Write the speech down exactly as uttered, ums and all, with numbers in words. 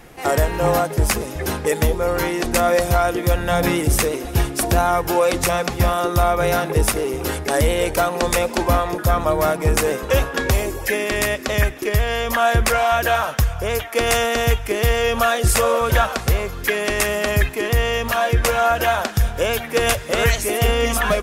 I don't know what to say. The memories that we had, we gonna be say. Star boy champion, lava and they say. Na eka ngume kubam kama wageze. Eke, eke, my brother. Eke, eke, my soldier. Eke, eke, my brother. Eke, eke, my